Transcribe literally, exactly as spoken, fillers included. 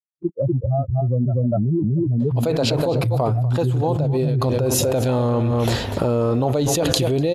En fait, à chaque fois, enfin, très souvent, t'avais, quand si tu avais un, un envahisseur qui venait,